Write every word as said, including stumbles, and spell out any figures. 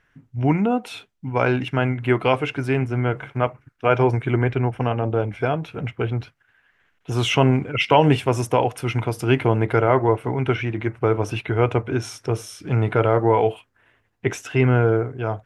wundert, weil ich meine, geografisch gesehen sind wir knapp dreitausend Kilometer nur voneinander entfernt. Entsprechend, das ist schon erstaunlich, was es da auch zwischen Costa Rica und Nicaragua für Unterschiede gibt, weil was ich gehört habe, ist, dass in Nicaragua auch extreme, ja,